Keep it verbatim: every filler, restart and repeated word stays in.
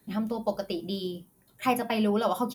ทำตัวปกติดี ใครจะไปรู้ล่ะว่าเขา